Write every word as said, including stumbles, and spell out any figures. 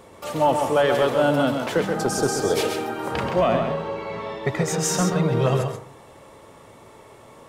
Much more flavour than a trip to Sicily. Why? Because there's something lovely